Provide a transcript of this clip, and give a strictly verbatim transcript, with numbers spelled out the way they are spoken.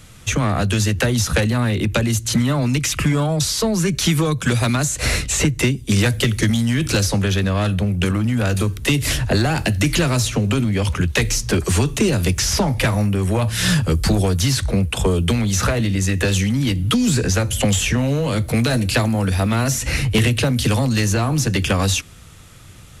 à deux États israéliens et palestiniens en excluant sans équivoque le Hamas. C'était il y a quelques minutes. L'Assemblée générale donc de l'ONU a adopté la déclaration de New York. Le texte voté avec cent quarante-deux voix pour dix contre dont Israël et les États-Unis et douze abstentions condamne clairement le Hamas et réclame qu'il rende les armes. Cette déclaration